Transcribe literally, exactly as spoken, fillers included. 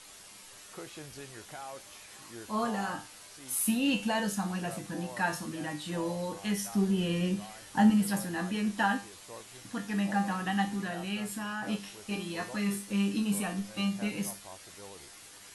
Hola. Sí, claro, Samuel, así fue mi caso. Mira, yo estudié administración ambiental porque me encantaba la naturaleza y quería pues eh, inicialmente